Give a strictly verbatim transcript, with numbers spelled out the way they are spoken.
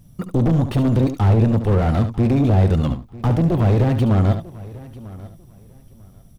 ഉപമുഖ്യമന്ത്രി ആയിരുന്നപ്പോഴാണ് പിടിയിലായതെന്നും അതിന്റെ വൈരാഗ്യമാണ്